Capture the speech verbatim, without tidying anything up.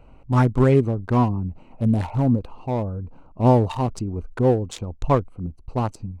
My brave are gone, and the helmet hard, all haughty with gold, shall part from its plaiting.